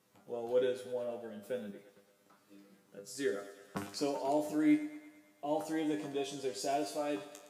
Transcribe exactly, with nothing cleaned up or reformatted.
Well, what is one over infinity? That's zero. So all three, all three of the conditions are satisfied.